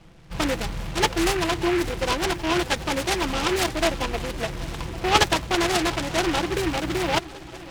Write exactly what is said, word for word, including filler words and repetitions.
பண்ணிட்டேன். ஆனால் பிள்ளைங்கெல்லாம் தூங்கிட்டு இருக்கிறாங்க. நான் ஃபோனை கட் பண்ணிவிட்டேன். நான் மாமியார் கூட இருக்காங்க வீட்டில். ஃபோனை கட் பண்ணவே என்ன பண்ணிட்டாரு, மறுபடியும் மறுபடியும்